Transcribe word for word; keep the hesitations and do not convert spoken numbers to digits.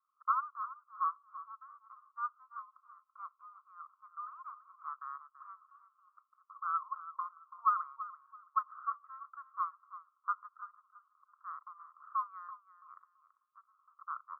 all about his past endeavors, and he's also going to get into his latest endeavor, where he seeks to grow and forage one hundred percent of the food he eats for an entire year. What do you think about that?